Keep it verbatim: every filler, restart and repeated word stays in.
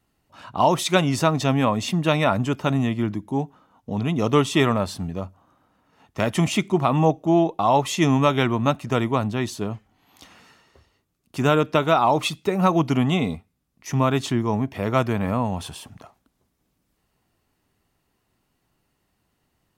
아홉 시간 이상 자면 심장이 안 좋다는 얘기를 듣고 오늘은 여덟 시에 일어났습니다. 대충 씻고 밥 먹고 아홉 시 음악 앨범만 기다리고 앉아 있어요. 기다렸다가 아홉 시 땡 하고 들으니 주말의 즐거움이 배가 되네요. 하셨습니다.